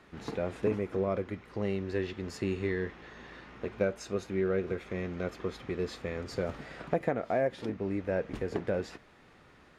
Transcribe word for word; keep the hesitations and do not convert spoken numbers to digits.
and stuff. They make a lot of good claims, as you can see here. Like, that's supposed to be a regular fan, and that's supposed to be this fan. So I kind of, I actually believe that, because it does